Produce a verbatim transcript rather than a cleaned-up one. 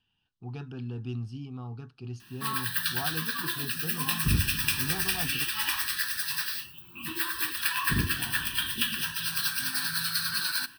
وجاب بنزيما وجاب كريستيانو. وعلى ذكر كريستيانو ده ان هو طبعا